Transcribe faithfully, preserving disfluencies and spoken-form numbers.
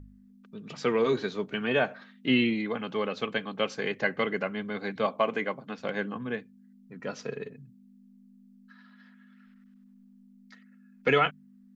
Reservoir Dogs es su primera. Y bueno, tuvo la suerte de encontrarse este actor que también ves de todas partes y capaz no sabes el nombre. El que hace de. Pero bueno.